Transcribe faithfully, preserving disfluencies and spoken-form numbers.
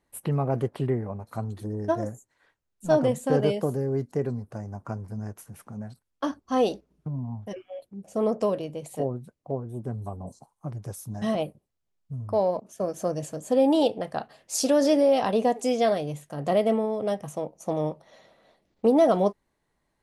隙間ができるような感じそうで、なんかそうです、そうベルトです。で浮いてるみたいな感じのやつですかね。あ、はい。うん。えーその通りです。工事、工事現場のあれですね。はい。うん。こう、そう、そうです。それになんか白地でありがちじゃないですか。誰でもなんかそ、その、みんなが持